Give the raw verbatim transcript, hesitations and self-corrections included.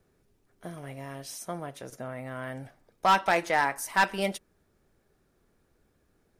Oh my gosh, so much is going on. Blocked by Jax. Happy int-